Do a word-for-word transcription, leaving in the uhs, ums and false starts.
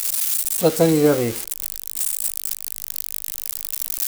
la t'anirà bé.